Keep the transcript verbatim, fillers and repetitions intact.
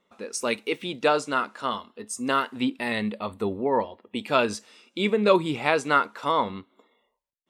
this. Like, if he does not come, it's not the end of the world, because even though he has not come,